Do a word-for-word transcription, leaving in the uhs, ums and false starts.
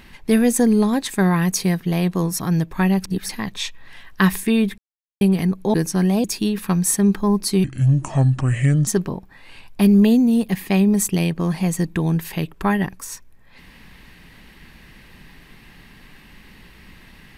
There is a large variety of labels on the products you touch. Our food and all goods are labeled from simple to incomprehensible, and many a famous label has adorned fake products.